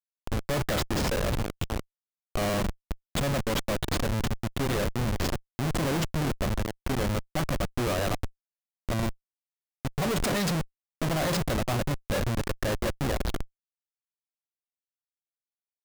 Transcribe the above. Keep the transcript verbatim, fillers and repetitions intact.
podcastissa ja uh, somepostauksissa niin kirjoja ihmisiä. Nyt tulee just niitä, että tulee myös vakava työajana. Uh, haluaisitko ensin esitellä vähän itseäsi, mitkä ei tiedä?